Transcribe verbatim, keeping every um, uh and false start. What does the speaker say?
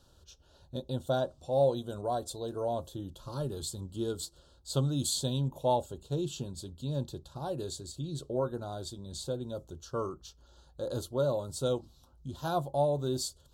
In fact, Paul even writes later on to Titus and gives some of these same qualifications again to Titus as he's organizing and setting up the church as well. And so you have all this